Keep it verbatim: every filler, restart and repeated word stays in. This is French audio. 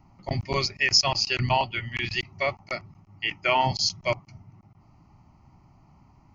Compose essentiellement de musique pop et dance pop.